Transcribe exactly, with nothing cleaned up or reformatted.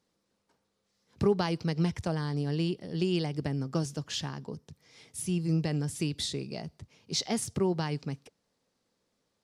Próbáljuk meg megtalálni a lélekben a gazdagságot, szívünkben a szépséget. És ezt próbáljuk meg